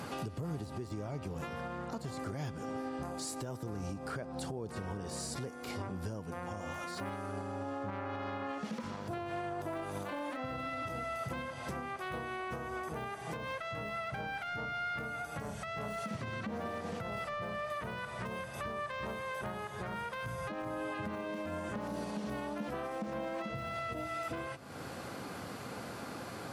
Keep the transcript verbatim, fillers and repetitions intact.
The bird is busy arguing. I'll just grab him. Stealthily, he crept towards him on his slick, velvet paws.